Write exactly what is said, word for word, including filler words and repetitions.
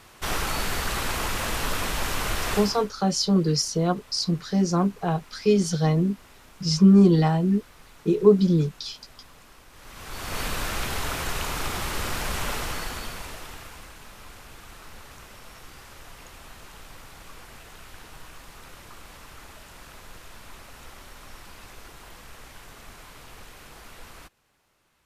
Concentrations de Serbes sont présentes à Prizren, Gnjilane et Obilić.